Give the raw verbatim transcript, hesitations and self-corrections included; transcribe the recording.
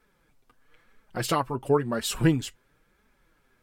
I stopped recording my swings.